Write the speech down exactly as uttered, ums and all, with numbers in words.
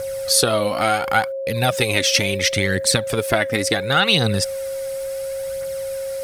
So uh, I, nothing has changed here except for the fact that he's got Nani on his